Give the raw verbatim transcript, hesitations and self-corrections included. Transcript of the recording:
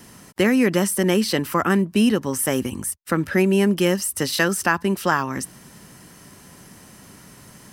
They're your destination for unbeatable savings, from premium gifts to show-stopping flowers.